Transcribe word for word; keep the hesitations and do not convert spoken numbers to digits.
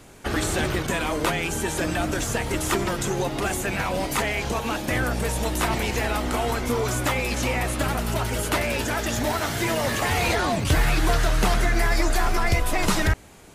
Every second that I waste is another second sooner to a blessing I won't take. But my therapist will tell me that I'm going through a stage. Yeah, it's not a fucking stage, I just wanna feel okay. Okay, motherfucker, now you got my attention.